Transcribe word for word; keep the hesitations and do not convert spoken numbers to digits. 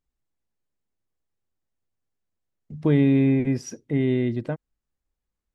Pues eh, yo también.